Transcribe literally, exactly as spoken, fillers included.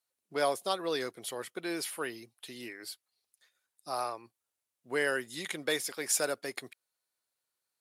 well, it's not really open source, but it is free to use, um, where you can basically set up a computer